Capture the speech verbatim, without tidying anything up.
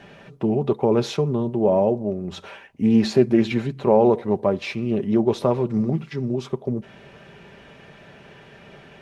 Tudo, colecionando álbuns e C Ds de vitrola que meu pai tinha, e eu gostava muito de música como